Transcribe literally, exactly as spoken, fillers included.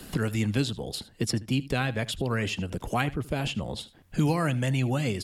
Author of The Invisibles, it's a deep dive exploration of the quiet professionals who are in many ways